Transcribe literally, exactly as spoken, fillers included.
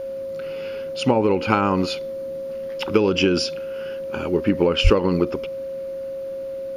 small little towns, villages, uh, where people are struggling with the